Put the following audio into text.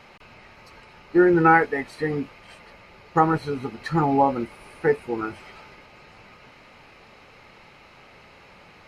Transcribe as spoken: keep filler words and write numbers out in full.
During the night, they exchanged promises of eternal love and faithfulness.